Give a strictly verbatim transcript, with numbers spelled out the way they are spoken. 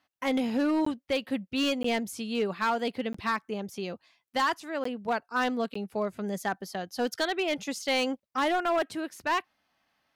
and who they could be in the M C U, how they could impact the M C U. That's really what I'm looking for from this episode. So it's going to be interesting. I don't know what to expect.